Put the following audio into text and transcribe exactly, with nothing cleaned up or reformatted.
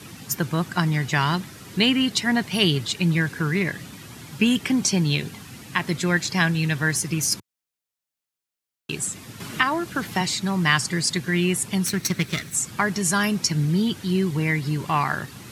Is the book on your job? Maybe turn a page in your career. Be continued at the Georgetown University School. Our professional master's degrees and certificates are designed to meet you where you are.